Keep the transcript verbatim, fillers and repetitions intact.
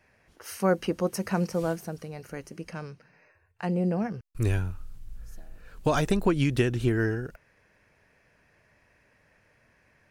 for people to come to love something and for it to become a new norm. Yeah. So. Well, I think what you did here